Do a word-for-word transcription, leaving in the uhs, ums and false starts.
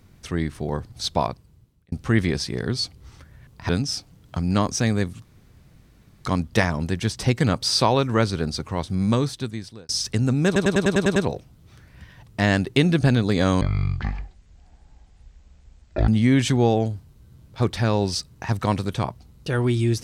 three, four spot in previous years. I'm not saying they've gone down. They've just taken up solid residence across most of these lists in the middle. And independently owned, unusual hotels have gone to the top. Dare we use